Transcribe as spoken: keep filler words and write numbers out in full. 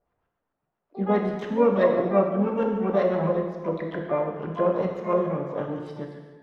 Über die Thur bei Oberbüren wurde eine Holzbrücke gebaut und dort ein Zollhaus errichtet.